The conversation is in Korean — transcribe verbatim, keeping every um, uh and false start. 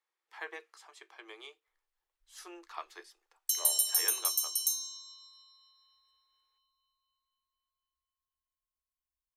팔백삼십팔 명이 순 감소했습니다. 어. 자연 감소한 거죠.